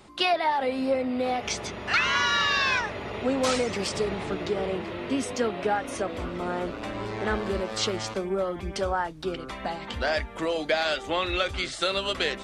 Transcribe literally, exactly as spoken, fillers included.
Get out of here next. Ah! We weren't interested in forgetting. He's still got some of mine, and I'm gonna chase the road until I get it back. That crow guy's one lucky son of a bitch.